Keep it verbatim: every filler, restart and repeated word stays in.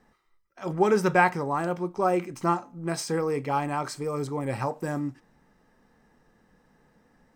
What does the back of the lineup look like? It's not necessarily a guy in Alex Avila who's going to help them